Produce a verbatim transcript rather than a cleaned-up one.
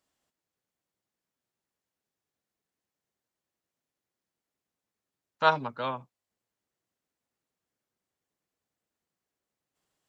فاهمك آه.